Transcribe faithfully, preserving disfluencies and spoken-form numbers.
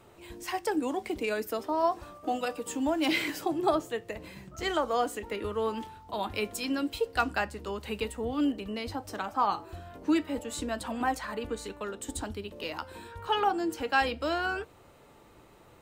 살짝 요렇게 되어 있어서 뭔가 이렇게 주머니에 손 넣었을 때, 찔러 넣었을 때 요런 어, 엣지는 핏감까지도 되게 좋은 린넨 셔츠라서 구입해 주시면 정말 잘 입으실 걸로 추천드릴게요. 컬러는 제가 입은